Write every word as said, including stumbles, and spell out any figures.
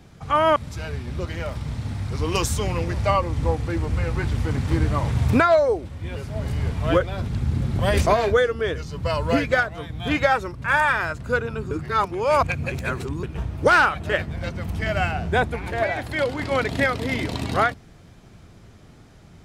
Uh, I'm telling you, look at here. It's a little sooner than we thought it was gonna be, but me and Richard finna get it on. No! Yes, yes right what? Now. Right oh, now. Wait a minute. It's about right he got now. Some, right he got some eyes cut in the hook. Wildcat. That's them cat eyes. That's them cat eyes. Phil, we going to Camp Hill, right?